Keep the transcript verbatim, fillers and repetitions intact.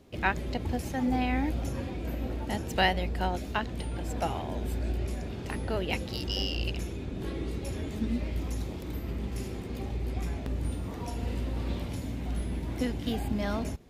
Octopus in there. That's why they're called octopus balls. Takoyaki. Pookie's milk.